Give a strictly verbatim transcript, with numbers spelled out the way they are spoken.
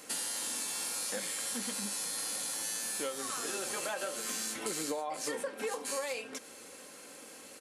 Yeah, it doesn't feel bad, does it? This is awesome. It doesn't feel great.